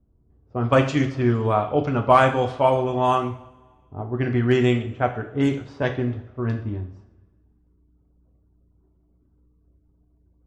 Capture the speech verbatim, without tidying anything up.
So I invite you to uh, open a Bible, follow along. Uh, we're going to be reading in chapter eight of Second Corinthians.